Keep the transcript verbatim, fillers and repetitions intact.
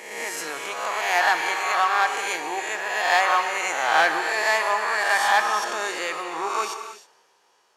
টিকটকে একটা মেয়েকে রং মারতে গিয়ে রুকে গায়ে রং মেরে দেয়, আর রুকে গায়ে রং করে তার শার্ট নষ্ট হয়ে যায় এবং রুক ওই